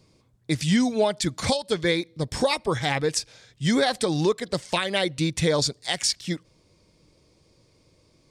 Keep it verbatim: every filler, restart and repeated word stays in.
If you want to cultivate the proper habits, you have to look at the finite details and execute